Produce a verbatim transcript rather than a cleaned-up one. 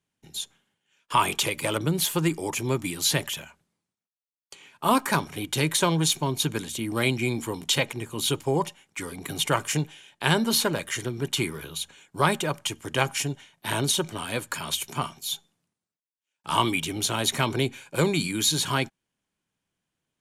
High-tech elements for the automobile sector. Our company takes on responsibility ranging from technical support during construction and the selection of materials, right up to production and supply of cast parts. Our medium-sized company only uses high